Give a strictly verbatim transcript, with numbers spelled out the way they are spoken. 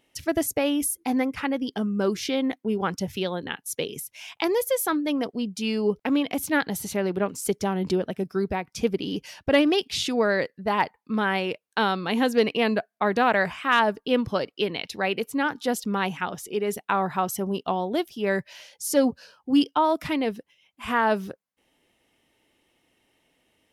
for the space and then kind of the emotion we want to feel in that space. And this is something that we do. I mean, it's not necessarily, we don't sit down and do it like a group activity, but I make sure that my Um, my husband and our daughter have input in it, right? It's not just my house. It is our house and we all live here. So we all kind of have